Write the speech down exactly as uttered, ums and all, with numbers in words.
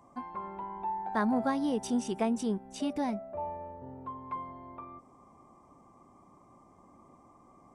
把木瓜叶清洗干净，切断。